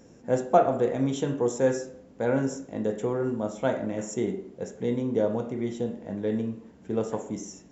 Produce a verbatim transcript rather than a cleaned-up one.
as part of the admission process parents and their children must write an essay explaining their motivation and learning philosophies